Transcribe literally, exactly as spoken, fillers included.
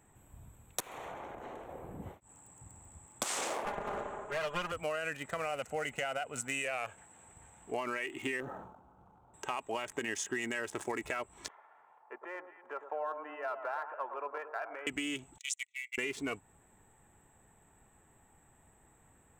We had a little bit more energy coming out of the forty cal. That was the uh, one right here. Top left in your screen there is the forty cal. It did deform the uh, back a little bit. That may be just a combination of